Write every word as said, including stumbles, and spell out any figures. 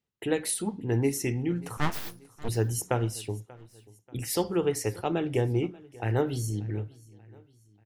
Claquesous n'a laissé nulle trace de sa disparition, il semblerait s'être amalgamé à l'invisible.